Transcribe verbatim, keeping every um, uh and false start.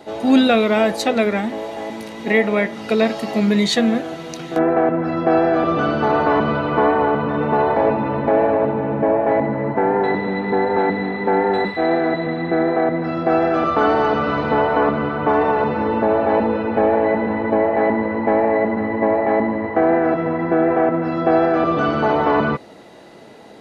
Cool लग रहा है, अच्छा लग रहा है रेड वाइट कलर के कॉम्बिनेशन में।